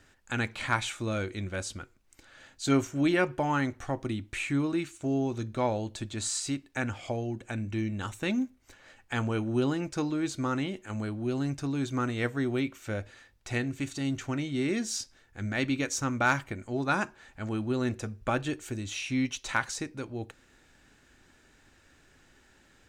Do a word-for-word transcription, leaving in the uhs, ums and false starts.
and a cash flow investment. So if we are buying property purely for the goal to just sit and hold and do nothing, and we're willing to lose money, and we're willing to lose money every week for ten, fifteen, twenty years, and maybe get some back and all that, and we're willing to budget for this huge tax hit that will